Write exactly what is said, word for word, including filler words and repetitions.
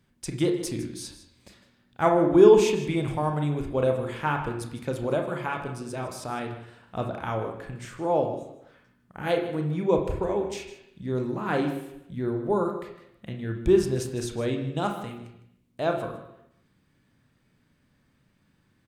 to get tos. Our will should be in harmony with whatever happens, because whatever happens is outside of our control, right? When you approach your life, your work, and your business this way, nothing ever